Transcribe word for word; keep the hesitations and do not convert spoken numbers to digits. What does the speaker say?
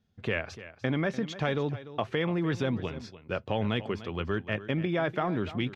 and a message titled A Family Resemblance that Paul Nyquist delivered at M B I Founders Week